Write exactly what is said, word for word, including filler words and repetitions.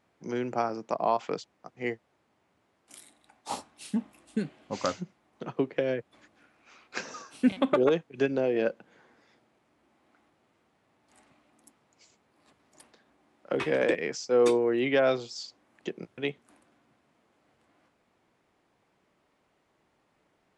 Moon pies at the office. Not here. Okay. Okay. Really? We didn't know yet. Okay, so are you guys getting ready?